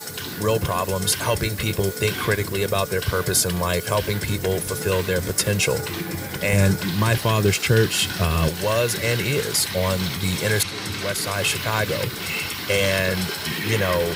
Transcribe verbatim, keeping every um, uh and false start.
real problems, helping people think critically about their purpose in life, helping people fulfill their potential. And my father's church uh, was and is on the inner city west side of Chicago. And, you know,